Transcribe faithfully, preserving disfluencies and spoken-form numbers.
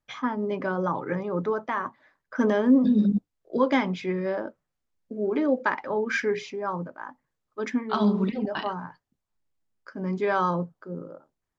看那个老人有多大，可能嗯，我感觉五六百欧是需要的吧，合成人哦，五民币六百，的话，可能就要个